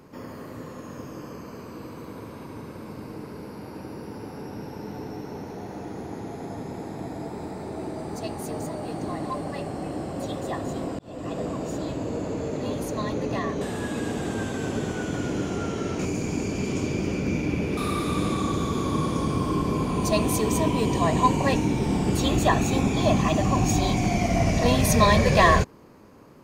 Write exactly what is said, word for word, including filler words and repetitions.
請小心月台空隙，請小心月台的空隙。Please mind the gap.請小心月台空隙，請小心月台的空隙。Please mind the gap.